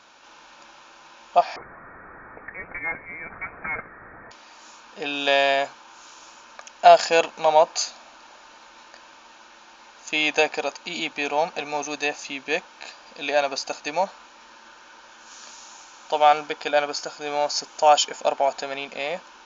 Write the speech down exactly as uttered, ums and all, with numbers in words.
صح. آخر نمط في ذاكرة إي إي بي روم الموجودة في بيك اللي أنا بستخدمه. طبعا البيك اللي أنا بستخدمه ستة عشر إف أربعة وثمانين إيه.